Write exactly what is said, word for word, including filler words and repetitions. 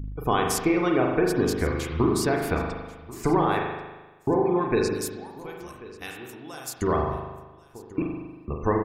Find Scaling Up Business Coach Bruce Eckfeldt. Thrive, grow your business more quickly and with less drama. The program